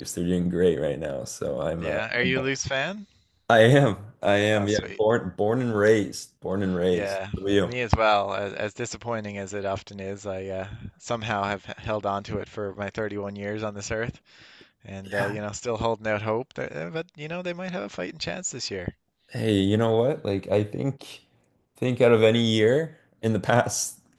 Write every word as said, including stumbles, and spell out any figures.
Yes, they're doing great right now. So I'm, uh, Yeah, are I'm you a Leafs fan? I am. I am. Oh, Yeah, sweet. born born and raised. Born and raised. Yeah, What about you? me as well. As, as disappointing as it often is, I uh, somehow have h- held on to it for my thirty-one years on this earth, and uh, Yeah. you know, still holding out hope that, uh, but you know, they might have a fighting chance this year. Hey, you know what? Like I think think out of any year in the past